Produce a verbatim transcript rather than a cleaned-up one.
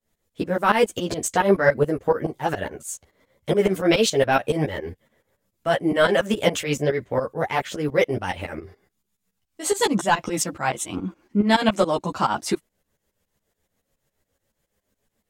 He provides Agent Steinberg with important evidence and with information about Inman, but none of the entries in the report were actually written by him. This isn't exactly surprising. None of the local cops who